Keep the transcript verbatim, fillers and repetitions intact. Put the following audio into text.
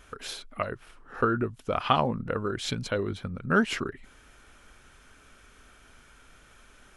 I've heard of the hound ever since I was in the nursery.